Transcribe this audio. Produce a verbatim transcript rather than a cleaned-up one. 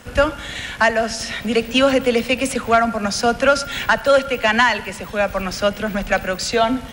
A los directivos de Telefe que se jugaron por nosotros, a todo este canal que se juega por nosotros, nuestra producción.